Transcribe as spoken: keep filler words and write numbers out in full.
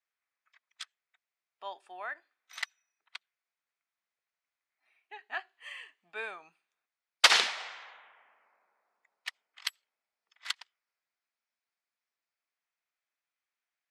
Bolt forward. Boom.